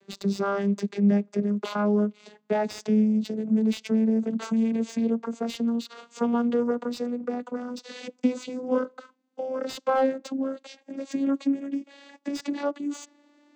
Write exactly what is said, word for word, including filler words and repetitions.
It's designed to connect and empower backstage and administrative and creative theater professionals from underrepresented backgrounds. If you work or aspire to work in the theater community, this can help you